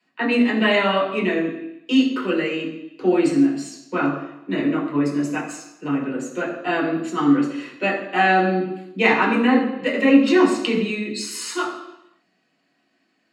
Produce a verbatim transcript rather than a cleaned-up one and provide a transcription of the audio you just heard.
I mean, and they are, you know, equally poisonous. Well, no, not poisonous, that's libelous, but um, slanderous. But um, yeah, I mean, they just give you such